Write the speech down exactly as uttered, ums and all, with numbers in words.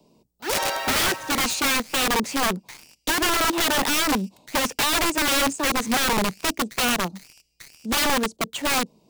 Max did a sharp photo too, even when he had an army, he was always alongside his men in the thick of battle. Then he was betrayed